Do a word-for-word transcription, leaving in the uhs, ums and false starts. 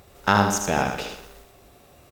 Arnsberg